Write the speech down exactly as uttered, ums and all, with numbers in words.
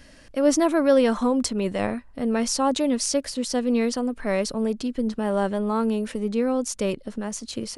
It was never really a home to me there, and my sojourn of six or seven years on the prairies only deepened my love and longing for the dear old state of Massachusetts.